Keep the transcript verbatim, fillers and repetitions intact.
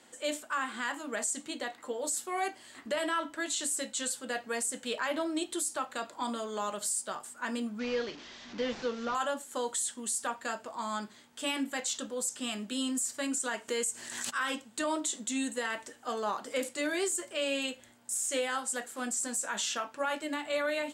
If I have a recipe that calls for it, then I'll purchase it just for that recipe. I don't need to stock up on a lot of stuff. I mean, really, there's a lot of folks who stock up on canned vegetables, canned beans, things like this. I don't do that a lot. If there is a sales, like for instance at ShopRite in that area